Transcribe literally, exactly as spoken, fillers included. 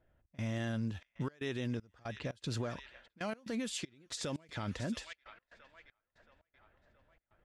and read it into the podcast as well. Now, I don't think it's cheating. It's still my content.